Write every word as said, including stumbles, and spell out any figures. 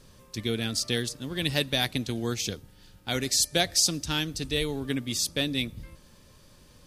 to go downstairs. And then we're going to head back into worship. I would expect some time today where we're going to be spending